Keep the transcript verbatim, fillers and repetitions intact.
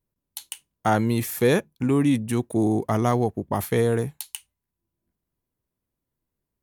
Àmì ìfẹ́ lórí ìjókòó aláwọ̀ pupa fẹ́ẹ́rẹ́.